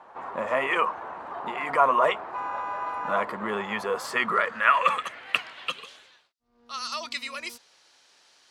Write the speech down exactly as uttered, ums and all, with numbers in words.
Hey, you. You got a light? I could really use a cig right now. uh, I'll give you anything.